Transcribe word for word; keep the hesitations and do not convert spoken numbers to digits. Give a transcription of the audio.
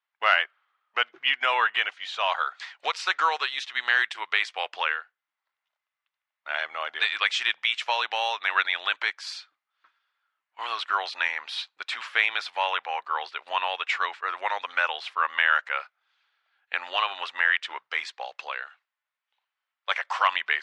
Right. But you'd know her again if you saw her. What's the girl that used to be married to a baseball player? I have no idea. They, like, she did beach volleyball, and they were in the Olympics. What are those girls' names? The two famous volleyball girls that won all the trophy, or won all the medals for America. And one of them was married to a baseball player. Like a crummy baseball